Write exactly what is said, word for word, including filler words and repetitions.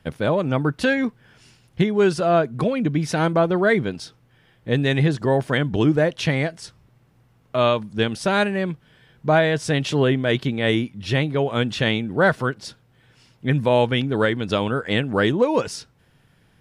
N F L. And number two, he was uh, going to be signed by the Ravens. And then his girlfriend blew that chance of them signing him by essentially making a Django Unchained reference involving the Ravens owner and Ray Lewis.